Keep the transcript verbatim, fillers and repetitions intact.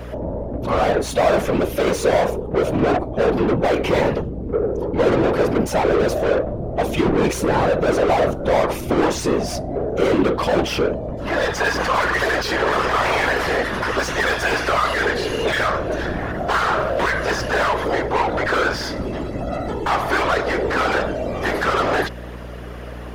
Alright, it started from the face-off with Mook holding the white candle. Murder Mook has been telling us for a few weeks now that there's a lot of dark forces in the culture. Get into this dark energy, let's get into this dark energy, you know. Break this down for me, bro, because I feel like you're gonna, you're gonna mention